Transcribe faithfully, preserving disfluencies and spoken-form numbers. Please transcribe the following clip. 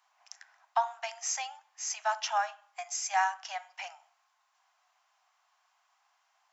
Ong Beng Seng, Siva Choi, and Seah Kian Peng.